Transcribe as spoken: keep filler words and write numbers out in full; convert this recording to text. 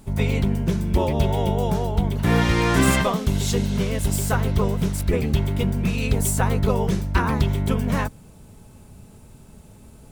in the mold. Dysfunction is a cycle, it's making me a psycho. I don't have